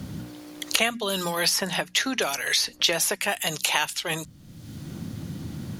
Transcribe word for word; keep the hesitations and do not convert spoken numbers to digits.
Campbell and Morrison have two daughters, Jessica and Catherine.